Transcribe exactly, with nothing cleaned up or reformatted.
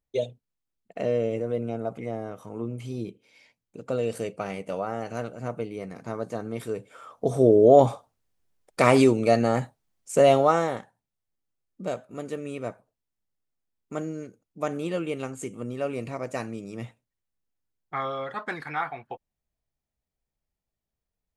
เดี๋ยวเออจะเป็นงานรับปริญญาของรุ่นพี่แล้วก็เลยเคยไปแต่ว่าถ้าถ้าไปเรียนอะท่าพระจันทร์ไม่เคยโอ้โหไกลอยู่เหมือนกันนะแสดงว่าแบบมันจะมีแบบมันวันนี้เราเรียนรังสิตวันนี้เราเรียนท่าพระจันทร์มีอย่างนี้ไหมเอ่อถ้าเป็นคณะของผม